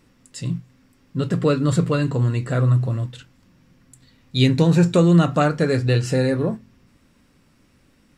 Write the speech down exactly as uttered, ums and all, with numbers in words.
¿sí? No, te puede, no se pueden comunicar una con otra. Y entonces toda una parte desde el cerebro